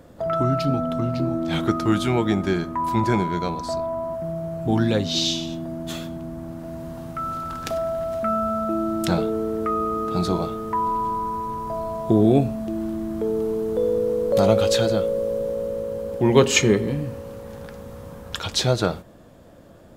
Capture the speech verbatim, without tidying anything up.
돌주먹 돌주먹. 야, 그 돌주먹인데 붕대는 왜 감았어? 몰라 이씨. 야, 반서가. 오. 나랑 같이 하자. 뭘 같이 해? 같이 하자.